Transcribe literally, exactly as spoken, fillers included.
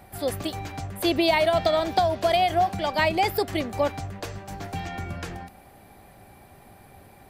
स्वस्ति सीबीआई रो तदंत उपरे रोक लगाइले सुप्रीम कोर्ट।